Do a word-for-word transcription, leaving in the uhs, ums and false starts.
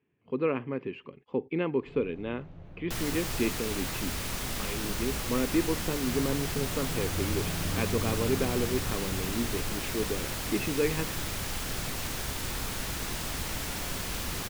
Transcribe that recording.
خدا رحمتش کنه. خب اینم بوکسوره نه؟ کریس میگه جیسون ریچی. این میگه مربی بوکس هم میگه من میتونستم حرفه‌ای بشم. قد و قواره به علاوه توانایی ذهنیش رو دارم. یه چیزایی هست